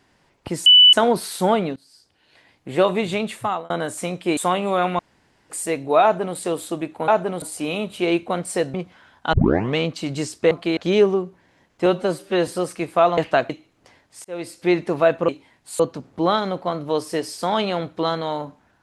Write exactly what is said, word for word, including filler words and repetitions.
que são os sonhos. Já ouvi gente falando assim que sonho é uma coisa que você guarda no seu subconsciente e aí quando você dorme, a mente desperta aquilo. Tem outras pessoas que falam que seu espírito vai para outro plano quando você sonha, um plano